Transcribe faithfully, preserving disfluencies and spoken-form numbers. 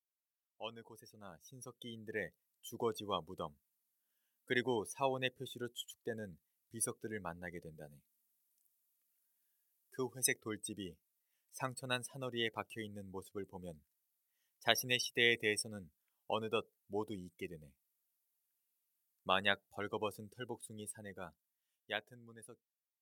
어느 곳에서나 신석기인들의 주거지와 무덤, 그리고 사원의 표시로 추측되는 비석들을 만나게 된다네. 그 회색 돌집이 상처난 산허리에 박혀있는 모습을 보면 자신의 시대에 대해서는 어느덧 모두 잊게 되네. 만약 벌거벗은 털복숭이 사내가 얕은 문에서